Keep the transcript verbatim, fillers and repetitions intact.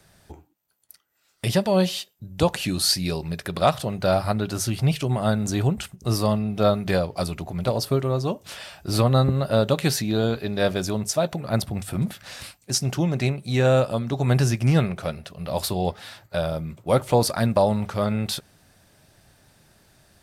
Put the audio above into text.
Ich habe euch DocuSeal mitgebracht und da handelt es sich nicht um einen Seehund, sondern der also Dokumente ausfüllt oder so, sondern äh, DocuSeal in der Version zwei Punkt eins Punkt fünf ist ein Tool, mit dem ihr ähm, Dokumente signieren könnt und auch so ähm, Workflows einbauen könnt.